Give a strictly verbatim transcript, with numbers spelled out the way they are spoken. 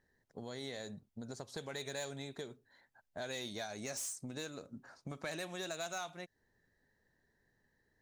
वही है, मतलब सबसे बड़े ग्रह उन्हीं के। अरे यार, यस, मुझे मैं पहले मुझे लगा था आपने